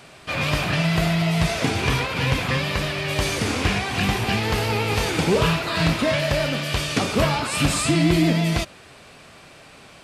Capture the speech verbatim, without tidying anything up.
I came across the sea.